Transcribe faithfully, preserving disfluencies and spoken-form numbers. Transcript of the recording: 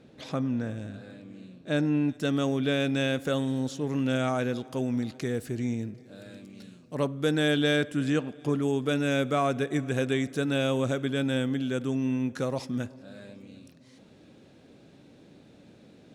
ارحمنا. أنت مولانا فانصرنا على القوم الكافرين. ربنا لا تزغ قلوبنا بعد إذ هديتنا وهب لنا من لدنك رحمة